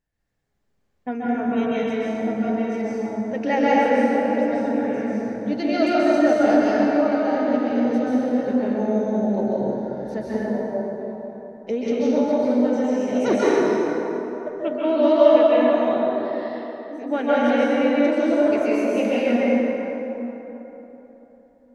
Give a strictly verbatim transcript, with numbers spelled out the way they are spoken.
A mí también, y esos papeles como de clases personales. Yo he tenido bastantes por acá y no te voy a negar que me gusta bastante como Coco. O sea, como he dicho Coco como cincuenta seguidas. Coco, bebé, no. Bueno, he dicho Coco porque sí, sí, sí,